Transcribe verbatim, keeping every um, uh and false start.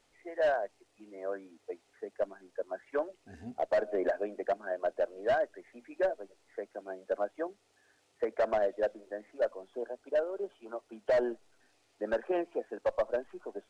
Tercera, que tiene hoy veintiséis camas de internación, uh-huh. aparte de las veinte camas de maternidad específicas, veintiséis camas de internación, seis camas de terapia intensiva con seis respiradores y un hospital de emergencias, el Papa Francisco, que es